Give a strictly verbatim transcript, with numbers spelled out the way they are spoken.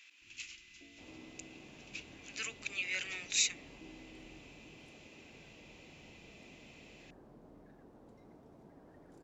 Вдруг не вернулся.